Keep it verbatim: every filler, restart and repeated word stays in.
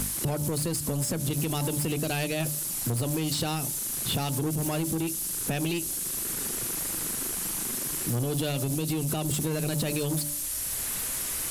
Thought process concept जिनके माध्यम से लेकर आया गया है। मुजम्मिल शाह, शाह ग्रुप, हमारी पूरी फैमिली, मनोज गुम्मे जी, उनका हम शुक्रिया अदा करना चाहेंगे। ओम